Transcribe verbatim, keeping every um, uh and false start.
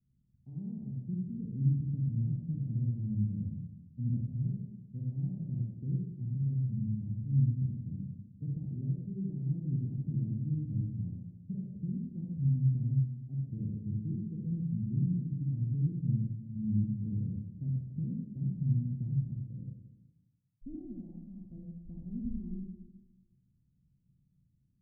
All are sixty to eighty percent less than other high-end brands. And the best part? They're all about safe, ethical, and responsible manufacturing. Get that luxury vibe without the luxury price tag. Hit up quince dot com slash upgrade for free shipping and three hundred sixty-five day returns on your next order. That's quince dot com slash upgrade. Nova Cafe seven pounds.